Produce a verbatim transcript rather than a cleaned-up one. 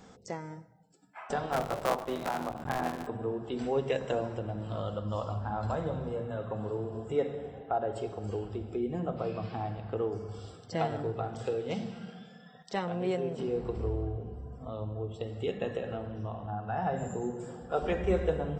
cha chẳng là tập đi ban bằng hai cùng đủ thì mỗi tiện tường từ nâng đầm nọ đằng hà mấy dòng miền cùng đủ tiết và đại chỉ cùng đủ thì phí nó là bay bằng hai nhà đủ cha của bạn khơi nhé cha miền chia cùng đủ một sen tiết tại tiện nâng nọ là đá hay là tú tiếp tiếp từ nâng